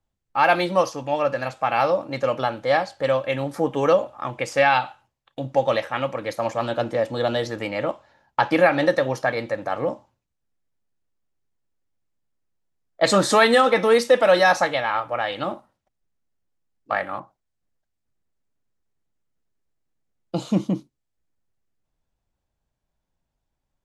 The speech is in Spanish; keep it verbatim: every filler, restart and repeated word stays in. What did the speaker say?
Ahora mismo supongo que lo tendrás parado, ni te lo planteas, pero en un futuro, aunque sea un poco lejano, porque estamos hablando de cantidades muy grandes de dinero, ¿a ti realmente te gustaría intentarlo? Es un sueño que tuviste, pero ya se ha quedado por ahí, ¿no? Bueno.